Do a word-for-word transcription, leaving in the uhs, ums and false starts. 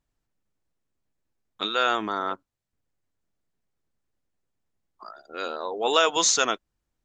لا ما. آه، والله بص انا